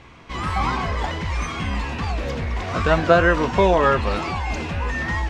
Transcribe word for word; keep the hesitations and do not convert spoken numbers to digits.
I've done better before, but